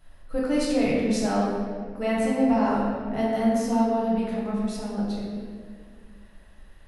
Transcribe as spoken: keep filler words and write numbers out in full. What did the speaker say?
Quickly straightened herself, glancing about, and then saw what had become of her solitude.